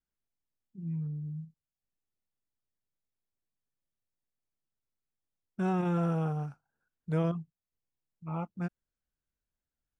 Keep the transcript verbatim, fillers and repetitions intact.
อืมอ่าเนอะรักนะ